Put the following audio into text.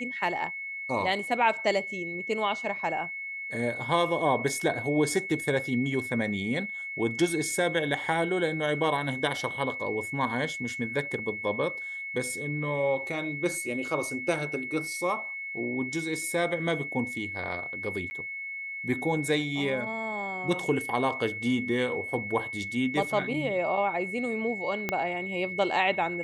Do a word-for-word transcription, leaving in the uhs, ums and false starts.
وستين حلقة، اه يعني سبعة في ثلاثين مئتين وعشرة حلقة. آه هذا اه بس لا، هو ستة بثلاثين مية وثمانين، والجزء السابع لحاله لانه عبارة عن إحدى عشرة حلقة او اثني عشر، مش متذكر بالضبط، بس انه كان بس يعني خلص انتهت القصة. والجزء السابع ما بيكون فيها قضيته، بيكون زي اه بدخل في علاقة جديدة وحب واحدة جديدة ما ف طبيعي، اه عايزينه يموف اون بقى، يعني هيفضل قاعد عند